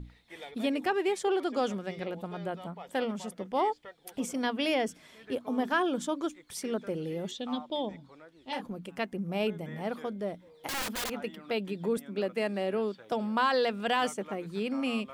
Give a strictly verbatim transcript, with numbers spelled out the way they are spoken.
Γενικά, παιδιά, σε όλο τον κόσμο δεν είναι καλά τα μαντάτα. Θέλω να σας το πω. Οι συναυλίες, ο μεγάλος όγκος ψιλοτελείωσε, να πω. Έχουμε και κάτι Maiden έρχονται. Θα έρχεται και η Peggy Gou στην Πλατεία Νερού. Το Μάλε Βράσε θα γίνει.